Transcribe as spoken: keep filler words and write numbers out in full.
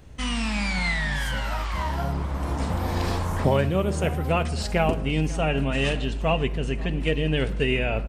Well, I noticed I forgot to scout the inside of my edges, probably because I couldn't get in there with the uh,